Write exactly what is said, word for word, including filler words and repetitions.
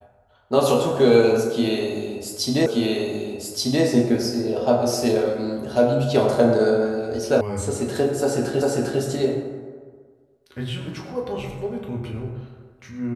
Non, surtout que ce qui est stylé, ce qui est stylé, c'est que c'est Rab- c'est euh, Khabib qui entraîne euh, Islam. Ouais. Ça c'est très, ça c'est très, ça c'est très stylé. Et du, du coup, attends, je vais te demander ton opinion. Tu,